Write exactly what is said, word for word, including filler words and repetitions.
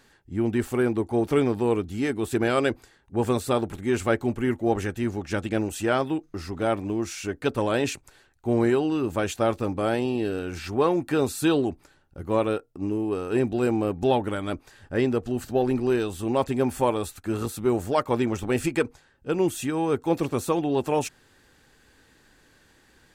e um diferendo com o treinador Diego Simeone, o avançado português vai cumprir com o objetivo que já tinha anunciado, jogar nos catalães. Com ele vai estar também João Cancelo, agora no emblema blaugrana. Ainda pelo futebol inglês, o Nottingham Forest, que recebeu Vlaco Dimos do Benfica, anunciou a contratação do lateral